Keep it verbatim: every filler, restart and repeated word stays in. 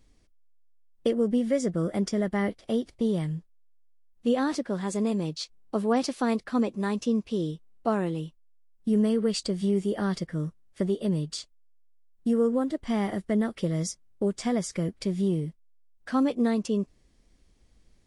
It will be visible until about eight p m The article has an image of where to find Comet nineteen P, Borrelly. You may wish to view the article for the image. You will want a pair of binoculars or telescope to view Comet nineteen